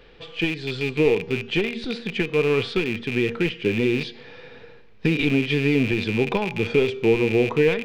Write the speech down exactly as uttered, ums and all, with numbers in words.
Jesus is Lord. The Jesus that you've got to receive to be a Christian is the image of the invisible God, the firstborn of all creation.